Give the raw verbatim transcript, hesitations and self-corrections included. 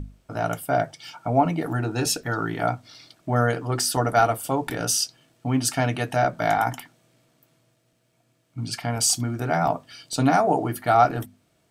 that effect. I want to get rid of this area where it looks sort of out of focus, and we just kind of get that back and just kind of smooth it out. So now what we've got is